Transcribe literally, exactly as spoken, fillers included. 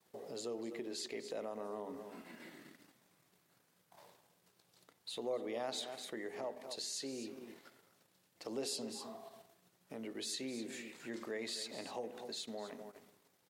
as though we could escape that on our own. So, Lord, we ask for your help to see, to listen, and to receive your grace and hope this morning.